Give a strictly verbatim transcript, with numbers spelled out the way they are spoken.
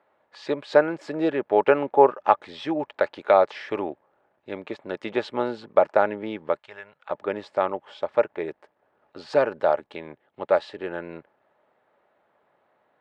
سمپسنن سٕنٛدِ رپورٹن کوٚر اکھ زیوٗٹھ تحقیقات شروٗع، ییٚمہِ کِس نٔتیٖجس منٛز برطانوی ؤکیٖلن افغانستانُک سفر کٔرِتھ زر دارٕ کِنۍ متٲثریٖنن